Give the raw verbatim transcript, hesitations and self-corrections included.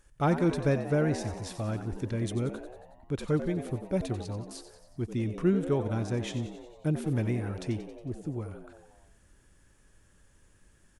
I go to bed very satisfied with the day's work, but hoping for better results with the improved organisation and familiarity with the work.